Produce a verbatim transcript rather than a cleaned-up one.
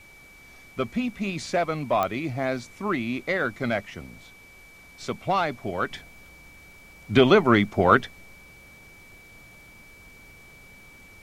The P P seven body has three air connections: supply port, delivery port,